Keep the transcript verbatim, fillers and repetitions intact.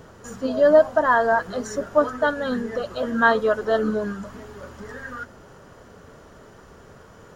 El Castillo de Praga es supuestamente el mayor del mundo.